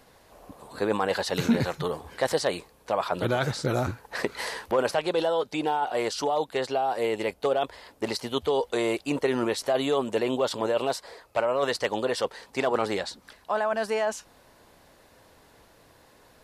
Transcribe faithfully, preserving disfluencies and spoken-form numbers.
Qué bien manejas el inglés, Arturo. ¿Qué haces ahí trabajando? ¿Verdad? ¿Verdad? Bueno, está aquí a mi lado Tina eh, Suau, que es la eh, directora del Instituto eh, Interuniversitario de Lenguas Modernas, para hablar de este congreso. Tina, buenos días. Hola, buenos días.